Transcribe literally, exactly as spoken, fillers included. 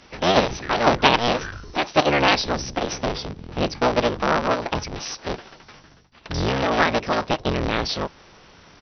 is I know what that is. That's the International Space Station, and it's orbiting our world as we speak. Do you know why they call it the International